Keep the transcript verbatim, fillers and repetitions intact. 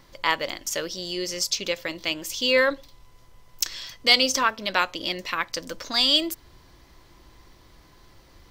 evidence. So he uses two different things here. Then he's talking about the impact of the planes.